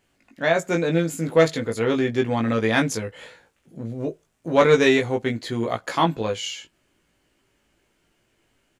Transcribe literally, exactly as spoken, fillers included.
I asked an, an innocent question because I really did want to know the answer. W- what are they hoping to accomplish?